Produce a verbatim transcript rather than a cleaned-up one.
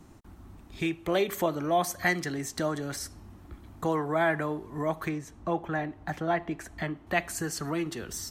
He played for the Los Angeles Dodgers, Colorado Rockies, Oakland Athletics, and Texas Rangers.